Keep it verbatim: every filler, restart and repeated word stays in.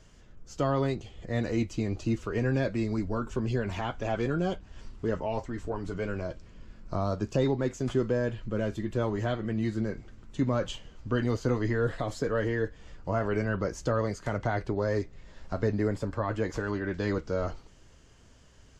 Starlink, and A T and T for internet. Being we work from here and have to have internet, we have all three forms of internet. Uh, the table makes into a bed, but as you can tell, we haven't been using it too much. Brittany will sit over here, I'll sit right here, we'll have our dinner, but Starlink's kind of packed away. I've been doing some projects earlier today with the